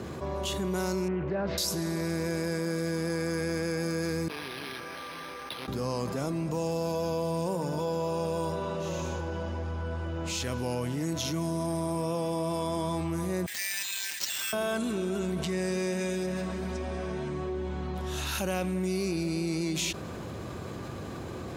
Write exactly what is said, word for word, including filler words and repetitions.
که من دست دادم باش شبای جام بلگه حرم میش